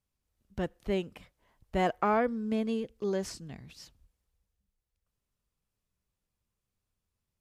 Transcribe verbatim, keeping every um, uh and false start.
but think that our many listeners